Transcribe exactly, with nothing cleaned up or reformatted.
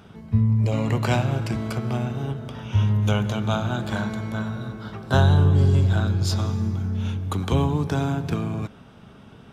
너로 가득한 맘 널 닮아가는 나 나 위한 선물 꿈보다 더